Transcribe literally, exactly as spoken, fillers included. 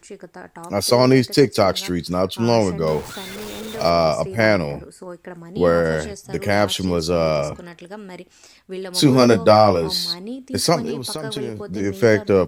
I saw on these TikTok streets not too long ago uh, a panel where the caption was uh, two hundred dollars. It's something, it was something to the effect of